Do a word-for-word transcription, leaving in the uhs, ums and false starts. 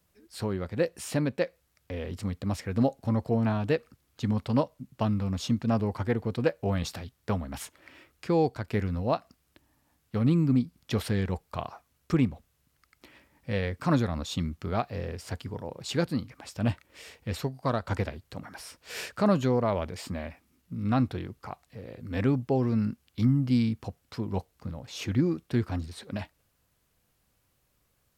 そういうわけでせめて、えー、いつも言ってますけれども、このコーナーで地元のバンドの新譜などをかけることで応援したいと思います。今日かけるのはよにん組女性ロッカープリモ、えー、彼女らの新譜が、えー、先頃しがつに出ましたね、えー、そこからかけたいと思います。彼女らはですね、なんというか、えー、メルボルンインディーポップロックの主流という感じですよね。